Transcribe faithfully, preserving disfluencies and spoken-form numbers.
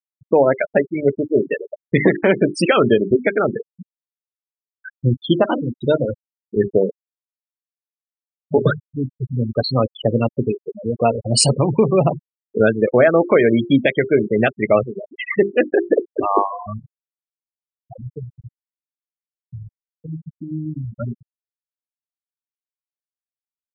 そう、なんか最近の曲みたいな。違うんだよね。別格なんだよ。聞いた感じも違うだろ。えっと、僕は昔のは聞きたくなってくるっていうのはよくある話だと思うわ。マジで親の声より聞いた曲みたいになってるかもしれない。ああ。